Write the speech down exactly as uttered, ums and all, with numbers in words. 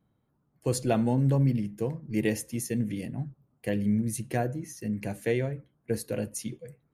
Post la mondomilito li restis en Vieno kaj li muzikadis en kafejoj, restoracioj.